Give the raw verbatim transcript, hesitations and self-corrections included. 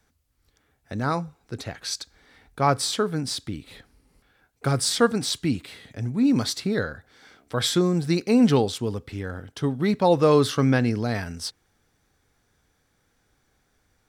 And now the text. God's servants speak. God's servants speak, and we must hear, for soon the angels will appear to reap all those from many lands.